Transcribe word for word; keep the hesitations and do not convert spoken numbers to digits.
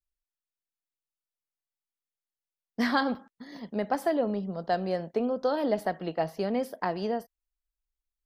Me pasa lo mismo también. Tengo todas las aplicaciones habidas